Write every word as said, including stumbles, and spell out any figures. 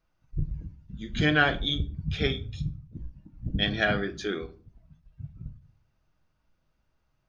You cannot eat cake and have it too.